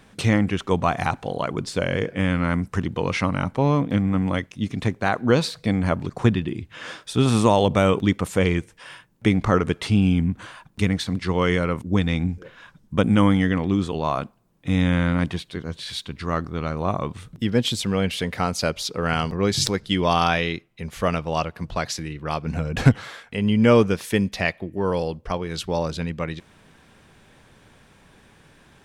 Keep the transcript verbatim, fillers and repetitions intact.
Can't just go buy Apple, I would say. And I'm pretty bullish on Apple. And I'm like, you can take that risk and have liquidity. So this is all about leap of faith, being part of a team, getting some joy out of winning, but knowing you're going to lose a lot. And I just, that's just a drug that I love. You mentioned some really interesting concepts around a really slick U I in front of a lot of complexity, Robinhood. And you know the fintech world probably as well as anybody.